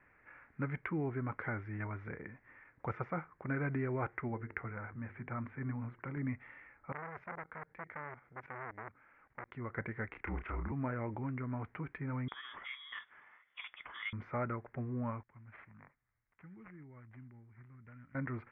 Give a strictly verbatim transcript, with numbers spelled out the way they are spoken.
na vituo vya makazi ya wazee. Kwa sasa kuna idadi ya watu wa Victoria mia sita hamsini hospitalini sana katika visa hivyo wakiwa katika kituo cha huduma ya wagonjwa mahututi na wengine msaada wa kupumua kwa mashine. Kiongozi wa jimbo hilo Daniel Andrews